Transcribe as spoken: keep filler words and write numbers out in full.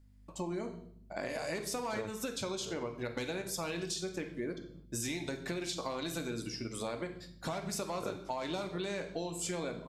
oluyor. Yani hep zaman aynı hızda çalışmıyor bak. Yani beden hep saniyeler içinde tepki verir. Zihin dakikalar için analiz ederiz, düşünürüz abi. Kalp ise bazen evet. aylar bile o şey alıyor.